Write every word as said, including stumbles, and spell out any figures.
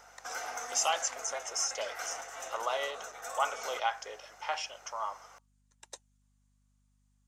Besides consensus states, a layered, wonderfully acted and passionate drama.